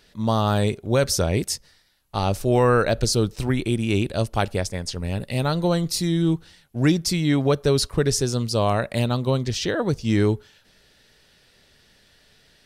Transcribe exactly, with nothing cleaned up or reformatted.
my website uh, for episode three eighty-eight of Podcast Answer Man, and I'm going to read to you what those criticisms are, and I'm going to share with you